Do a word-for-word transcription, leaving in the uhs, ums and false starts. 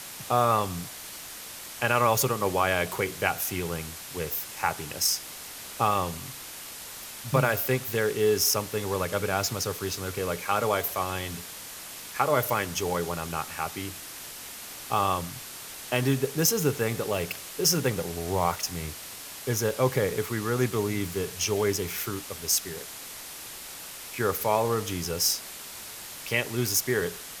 Um, and I don't, also don't know why I equate that feeling with happiness. Um, but I think there is something where like I've been asking myself recently, okay, like how do I find, how do I find joy when I'm not happy? Um, and dude, this is the thing that like, this is the thing that rocked me, is that, okay, if we really believe that joy is a fruit of the Spirit, if you're a follower of Jesus, can't lose the Spirit,